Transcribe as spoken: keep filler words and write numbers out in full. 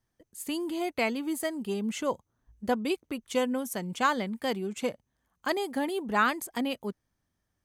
સિંઘે television game show, the big પિક્ચરનું સંચાલન કર્યું છે અને ઘણી બ્રાન્ડ્સ અને ઉત્